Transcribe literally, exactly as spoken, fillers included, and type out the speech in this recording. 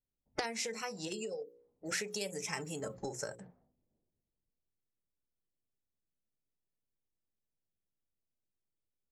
但是它也有不是电子产品的部分。